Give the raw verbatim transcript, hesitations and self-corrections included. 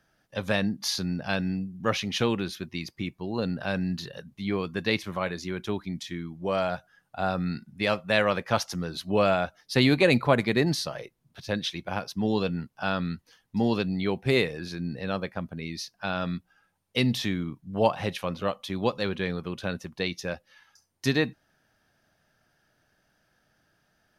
events and, and rushing shoulders with these people, and and your the data providers you were talking to were um, the their other customers were. So you were getting quite a good insight, potentially, perhaps more than um, more than your peers in, in other companies, um, into what hedge funds are up to, what they were doing with alternative data. Did it